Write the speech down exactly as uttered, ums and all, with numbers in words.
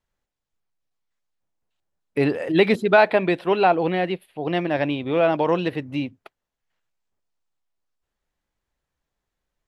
الليجاسي بقى كان بيترول على الاغنيه دي في اغنيه من اغانيه، بيقول انا برول في الديب.